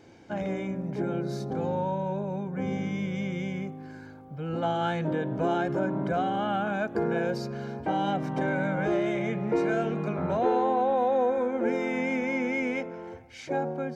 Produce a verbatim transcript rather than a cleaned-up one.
Angel story, blinded by the darkness after angel glory, shepherds